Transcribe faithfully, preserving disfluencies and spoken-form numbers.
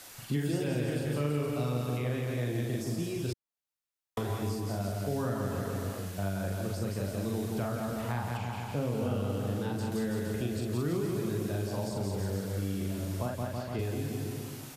Here's a, here's a photo of Anakin. You can see the on his uh, forearm. Uh, it looks like a, a little dark patch. Oh, wow. And that's where the penis grew, and then that's also where the uh, butt skin